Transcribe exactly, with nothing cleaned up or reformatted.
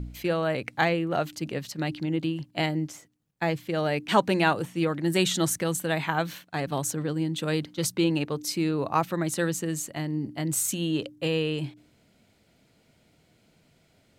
feel like I love to give to my community, and I feel like helping out with the organizational skills that I have, I've also really enjoyed just being able to offer my services and, and see a